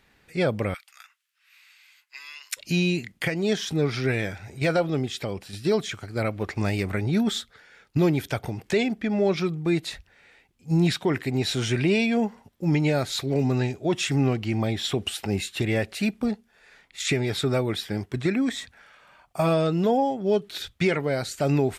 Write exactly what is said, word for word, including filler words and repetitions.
и обратно. И, конечно же, я давно мечтал это сделать, еще когда работал на Евроньюз, но не в таком темпе, может быть. Нисколько не сожалею. У меня сломаны очень многие мои собственные стереотипы, с чем я с удовольствием поделюсь. Но вот первая остановка